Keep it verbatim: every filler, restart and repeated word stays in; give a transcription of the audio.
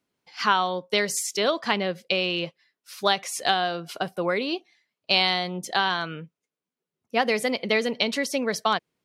how there's still kind of a flex of authority. And um, yeah, there's an there's an interesting response.